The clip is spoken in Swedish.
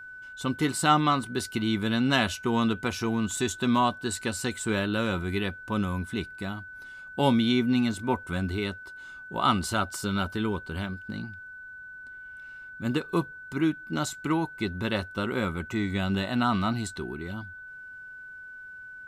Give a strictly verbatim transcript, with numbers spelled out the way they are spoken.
som tillsammans beskriver en närstående persons systematiska sexuella övergrepp på en ung flicka, omgivningens bortvändhet och ansatserna till återhämtning. Men det uppbrutna språket berättar övertygande en annan historia.